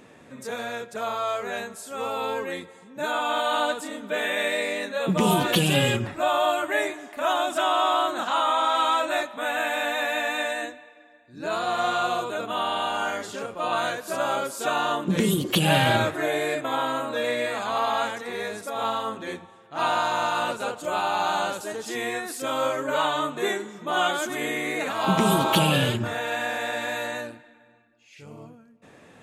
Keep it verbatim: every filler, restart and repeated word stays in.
Big game. Big game. Every manly heart is bounded as a trusted shield surrounding march we Big game.